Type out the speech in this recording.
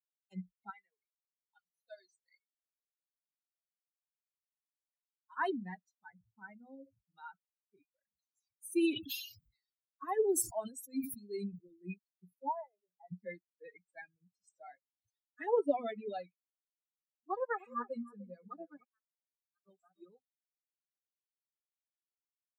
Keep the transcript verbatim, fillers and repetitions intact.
And finally, on Thursday, I met my final math paper. See, I was honestly feeling relieved before I even entered the exam room to start. I was already like, whatever happens in there, whatever happens, I will feel.